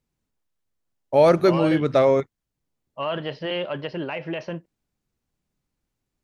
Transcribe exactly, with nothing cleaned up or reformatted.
और कोई मूवी और बताओ। और जैसे और जैसे लाइफ लेसन